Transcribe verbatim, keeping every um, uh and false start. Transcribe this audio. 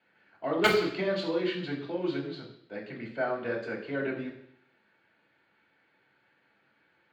Our list of cancellations and closings, that can be found at uh, K R W